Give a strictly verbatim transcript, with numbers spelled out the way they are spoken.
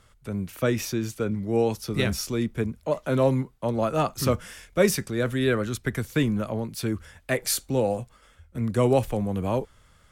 then faces, then water, then yeah. sleeping, and on, on like that. Mm. So basically every year I just pick a theme that I want to explore and go off on one about.